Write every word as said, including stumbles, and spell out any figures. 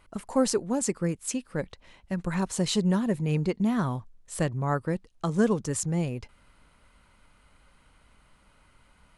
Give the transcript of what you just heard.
"Of course it was a great secret, and perhaps I should not have named it now," said Margaret, a little dismayed.